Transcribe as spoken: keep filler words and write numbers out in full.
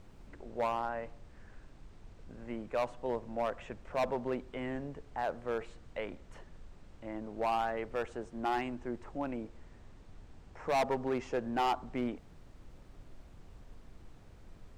why the Gospel of Mark should probably end at verse eight, and why verses nine through twenty probably should not be